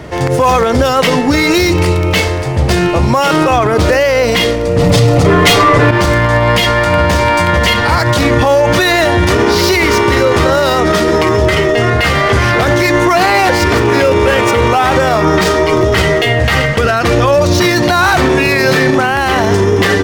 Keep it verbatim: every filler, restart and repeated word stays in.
For another week, a month or a day, I keep hoping she still loves me. I keep praying she still thinks a lot of me, but I know she's not really mine.